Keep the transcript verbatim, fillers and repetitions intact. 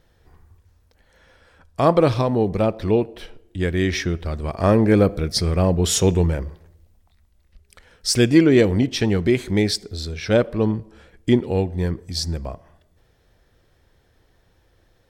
Abrahamov brat Lot je riješio ta dva angela pred zlorabo Sodome. Sledilo je uničenje obeh mest z žveplom in ognjem iz neba.